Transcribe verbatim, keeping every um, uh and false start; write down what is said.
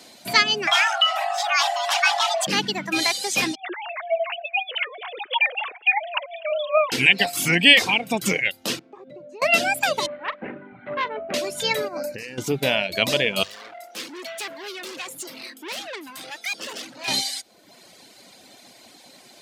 そういうの近いけど友達としか見なんかすげえ腹立つ。じゅうななさいだよ。もしもえー、そうか、頑張れよ。めっちゃ棒読みだし無理なの分かってる。